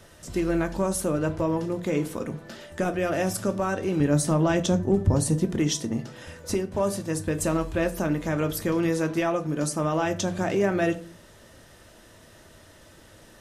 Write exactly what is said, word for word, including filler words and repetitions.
Stigli na Kosovo da pomognu Kejforu. Gabriel Escobar i Miroslav Lajčak u posjeti Prištini. Cilj posjete specijalnog predstavnika Evropske unije za dijalog Miroslava Lajčaka i Američkog